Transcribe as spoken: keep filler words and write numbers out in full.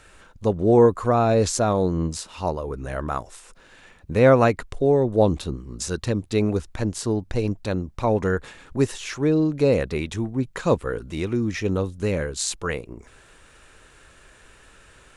The war cry sounds hollow in their mouth. They are like poor wantons attempting with pencil, paint, and powder, with shrill gaiety, to recover the illusion of their spring.